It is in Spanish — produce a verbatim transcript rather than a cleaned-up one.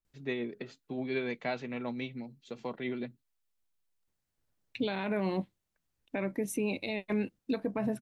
de estudio, de casa, y no es lo mismo. Eso fue horrible. Claro, claro que sí. Em, lo que pasa es